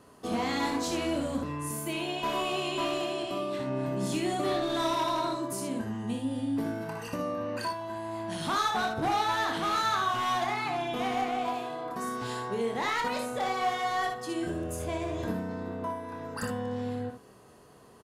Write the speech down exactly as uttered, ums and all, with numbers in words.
Can't you see you belong to me? I'm a poor heart aches with every step you take.